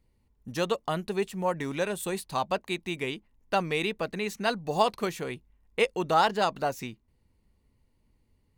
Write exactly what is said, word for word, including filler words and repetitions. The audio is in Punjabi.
ਜਦੋਂ ਅੰਤ ਵਿੱਚ ਮਾਡਿਊਲਰ ਰਸੋਈ ਸਥਾਪਤ ਕੀਤੀ ਗਈ ਤਾਂ ਮੇਰੀ ਪਤਨੀ ਇਸ ਨਾਲ ਬਹੁਤ ਖੁਸ਼ ਹੋਈ। ਇਹ ਉਦਾਰ ਜਾਪਦਾ ਸੀ!